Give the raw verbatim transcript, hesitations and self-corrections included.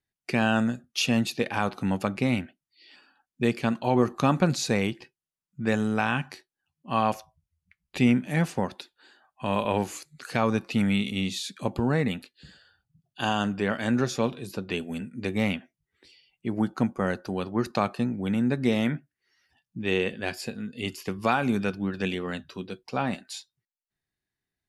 can change the outcome of a game. They can overcompensate the lack of team effort, of how the team is operating. And their end result is that they win the game. If we compare it to what we're talking, winning the game, the that's it's the value that we're delivering to the clients.